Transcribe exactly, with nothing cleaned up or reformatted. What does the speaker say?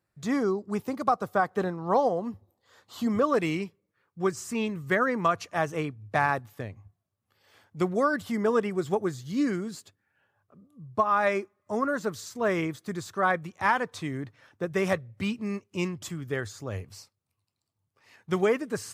do, we think about the fact that in Rome, humility was seen very much as a bad thing. The word humility was what was used by owners of slaves to describe the attitude that they had beaten into their slaves. The way that the